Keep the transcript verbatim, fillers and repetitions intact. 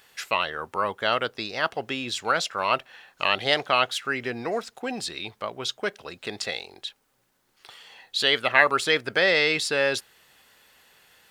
Fire broke out at the Applebee's restaurant on Hancock Street in North Quincy, but was quickly contained. Save the Harbor, Save the Bay says